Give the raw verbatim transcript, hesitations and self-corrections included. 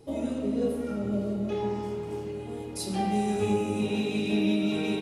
beautiful to me.